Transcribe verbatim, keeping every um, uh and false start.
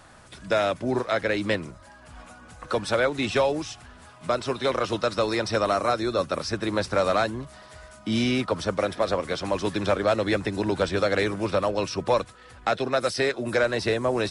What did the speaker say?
de pur agraïment. Com sabeu, dijous van sortir els resultats d'audiència de la ràdio del tercer trimestre de l'any i, com sempre ens passa, perquè som els últims a arribar, no havíem tingut l'ocasió d'agrair-vos de nou el suport. Ha tornat a ser un gran E G M, un